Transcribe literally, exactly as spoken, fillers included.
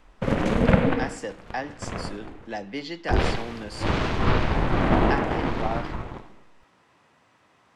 À cette altitude, la végétation ne se à l'hiver.